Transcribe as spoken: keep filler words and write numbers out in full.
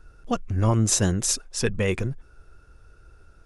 "What nonsense," said Bacon.